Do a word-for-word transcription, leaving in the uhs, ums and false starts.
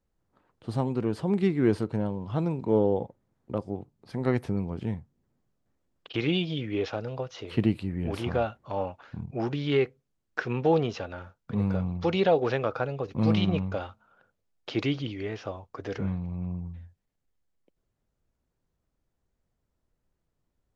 조상들을 섬기기 위해서 그냥 하는 거라고 생각이 드는 거지. 기리기 위해서 하는 거지. 기리기 위해서. 우리가, 어, 음, 우리의 근본이잖아. 그러니까 음, 뿌리라고 생각하는 거지. 음, 뿌리니까 기리기 위해서 그들을. 음.